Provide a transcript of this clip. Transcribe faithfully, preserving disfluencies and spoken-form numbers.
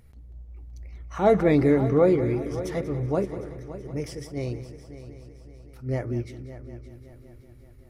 Hardanger embroidery is a type of whitework that makes its name from that region.